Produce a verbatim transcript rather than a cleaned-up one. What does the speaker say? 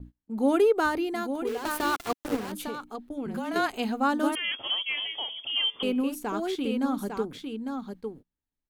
ગોળીબારીના ખુલાસા અપૂર્ણ છે. ઘણા અહેવાલો તેનું સાક્ષી ન હતું.